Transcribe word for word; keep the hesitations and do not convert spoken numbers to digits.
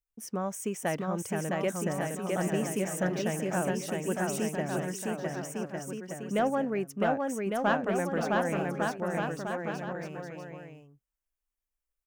Small seaside Small hometown seaside of Gibson, on B C's Sunshine Coast, would receive them. No one reads books. No one reads. Clap remembers worrying.